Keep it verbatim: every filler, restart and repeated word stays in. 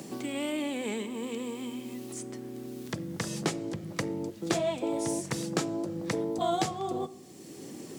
danced. Yes. Oh.